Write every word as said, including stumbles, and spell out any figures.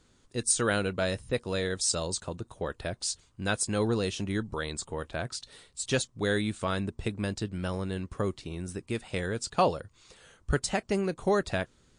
It's surrounded by a thick layer of cells called the cortex, and that's no relation to your brain's cortex. It's just where you find the pigmented melanin proteins that give hair its color. Protecting the cortex